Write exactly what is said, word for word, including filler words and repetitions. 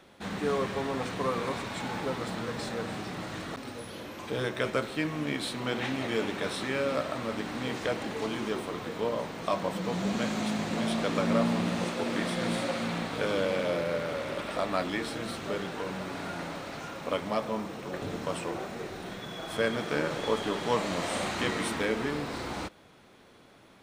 Και ο επόμενος πρόεδρος χρησιμοποιώντας τη λέξη έρθει. Ε, καταρχήν η σημερινή διαδικασία αναδεικνύει κάτι πολύ διαφορετικό από αυτό που μέχρι στιγμής καταγράφουν υποσκοπήσεις, ε, αναλύσεις περί των πραγμάτων του Πασόκ. Φαίνεται ότι ο κόσμος και πιστεύει